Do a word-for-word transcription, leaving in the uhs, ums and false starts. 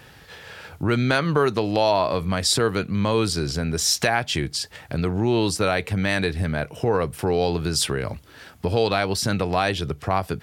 Remember the law of my servant Moses and the statutes and the rules that I commanded him at Horeb for all of Israel. Behold, I will send Elijah the prophet